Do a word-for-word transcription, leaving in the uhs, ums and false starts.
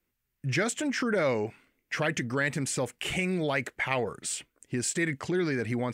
Justin Trudeau tried to grant himself king-like powers. He has stated clearly that he wants